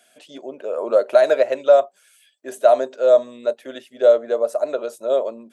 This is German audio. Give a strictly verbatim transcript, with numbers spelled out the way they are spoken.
und äh, oder kleinere Händler ist damit ähm, natürlich wieder wieder was anderes, ne? Und